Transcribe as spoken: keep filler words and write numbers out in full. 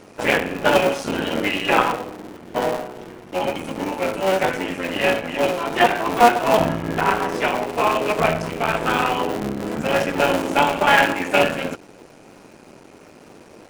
人都是一样。我们是不分作战，其实也不用吵架吵翻头，大小吵个乱七八糟，这些都是上班的事情。